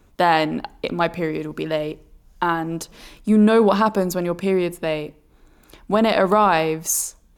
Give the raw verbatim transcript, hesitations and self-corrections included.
then it, my period will be late. And you know what happens when your period's late. When it arrives,